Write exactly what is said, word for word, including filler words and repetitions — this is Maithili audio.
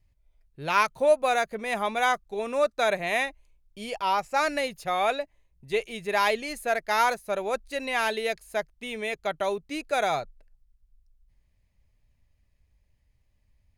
लाखो बरखमे हमरा कोनो तरहेँ ई आशा नहि छल जे इजरायली सरकार सर्वोच्च न्यायालयक शक्तिमे कटौती करत।